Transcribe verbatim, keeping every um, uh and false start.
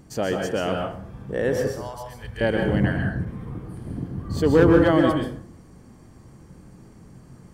site stuff. Yeah, this is awesome. In the dead of winter. So where we're going is